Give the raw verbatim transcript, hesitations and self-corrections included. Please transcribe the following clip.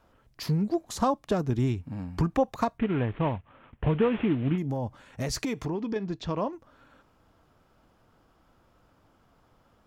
중국 사업자들이 음. 불법 카피를 해서 버젓이 우리 뭐 에스케이 브로드밴드처럼